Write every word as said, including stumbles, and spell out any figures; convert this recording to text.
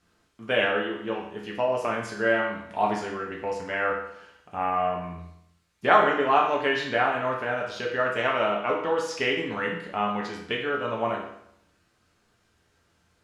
there. You, you'll if you follow us on Instagram, obviously we're gonna be posting there. Um, yeah, we're gonna be live on location down in North Van at the Shipyards. They have an outdoor skating rink, um, which is bigger than the one at